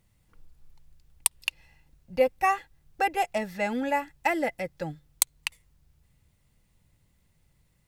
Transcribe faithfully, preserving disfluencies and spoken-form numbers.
Ɖeka kpe ɖe eve ŋu la, ele etɔ̃.